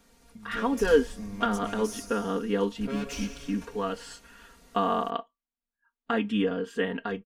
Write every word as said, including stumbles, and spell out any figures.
how does uh, L G, uh, the L G B T Q plus uh, ideas and I,